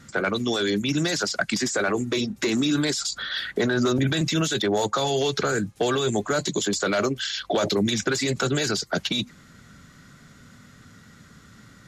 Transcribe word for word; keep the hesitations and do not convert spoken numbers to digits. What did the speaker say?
instalaron nueve mil mesas, aquí se instalaron veinte mil mesas. En el dos mil veintiuno se llevó a cabo otra del Polo Democrático, se instalaron cuatro mil trescientas mesas, aquí